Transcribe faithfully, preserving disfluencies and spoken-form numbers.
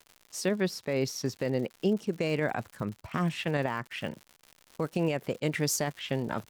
Service-Space has been an incubator of compassionate action, working at the intersection of